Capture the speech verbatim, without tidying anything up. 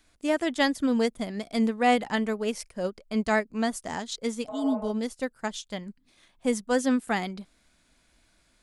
The other gentleman with him, in the red under-waistcoat and dark moustache, is the Honourable Mister Crushton, his bosom friend.